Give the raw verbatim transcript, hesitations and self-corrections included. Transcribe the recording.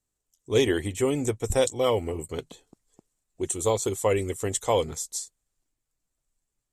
Later he joined the Pathet Lao movement, which was also fighting the French colonists.